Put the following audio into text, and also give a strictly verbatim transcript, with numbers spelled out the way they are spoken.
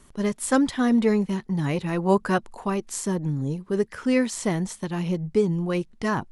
But at some time during that night I woke up quite suddenly with a clear sense that I had been waked up.